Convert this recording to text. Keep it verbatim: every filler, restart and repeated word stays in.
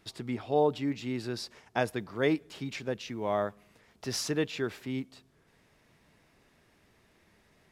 to behold you, Jesus, as the great teacher that you are, to sit at your feet,